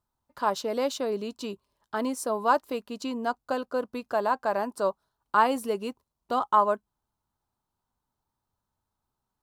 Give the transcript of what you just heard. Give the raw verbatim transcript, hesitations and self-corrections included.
खाशेले शैलीची आनी संवादफेकीची नक्कल करपी कलाकारांचो आयज लेगीत तो आवड